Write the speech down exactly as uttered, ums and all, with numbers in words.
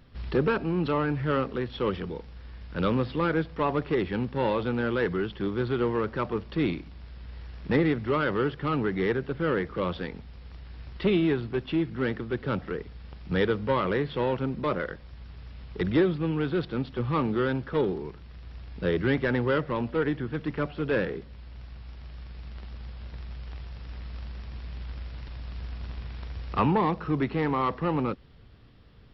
Tibetans are inherently sociable, and on the slightest provocation pause in their labors to visit over a cup of tea. Native drivers congregate at the ferry crossing. Tea is the chief drink of the country, made of barley, salt, and butter. It gives them resistance to hunger and cold. They drink anywhere from thirty to fifty cups a day. A monk who became our permanent